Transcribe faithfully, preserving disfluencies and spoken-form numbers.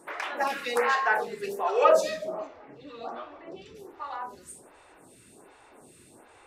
Daquele, daquele pessoal hoje? Não tem nem palavras.